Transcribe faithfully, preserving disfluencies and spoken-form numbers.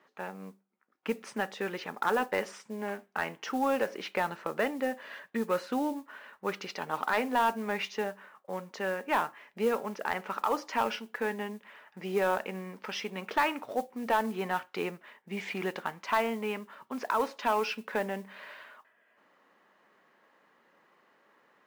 ähm, gibt es natürlich am allerbesten ein Tool, das ich gerne verwende, über Zoom, wo ich dich dann auch einladen möchte und äh, ja, wir uns einfach austauschen können, wir in verschiedenen Kleingruppen dann, je nachdem wie viele dran teilnehmen, uns austauschen können.